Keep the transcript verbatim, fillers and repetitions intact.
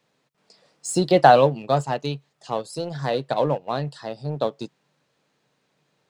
司機大佬唔該快啲，頭先喺九龍灣啟興道跌